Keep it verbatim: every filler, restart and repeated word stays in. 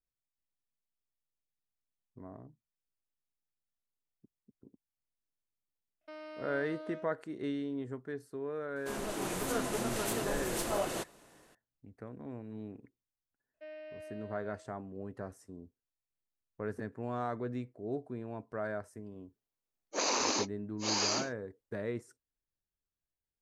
Não. É, e tipo aqui em João Pessoa é o costume de vida é baixo. Então não, não- você não vai gastar muito assim. Por exemplo, uma água de coco em uma praia assim, dependendo do lugar, é dez